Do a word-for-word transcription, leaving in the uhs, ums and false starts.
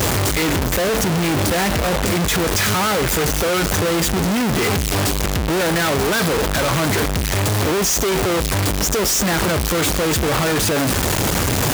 it vaulted me back up into a tie for third place with you, Dave. We are now level at one hundred. Liz Staple still snapping up first place with one hundred seven.